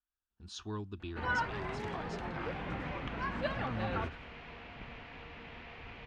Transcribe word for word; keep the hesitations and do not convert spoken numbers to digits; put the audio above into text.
and swirled the beer in his hands to buy some time.